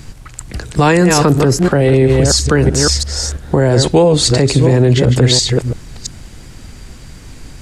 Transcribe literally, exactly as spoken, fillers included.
Lions hunt their prey with sprints, whereas wolves take advantage of their strength.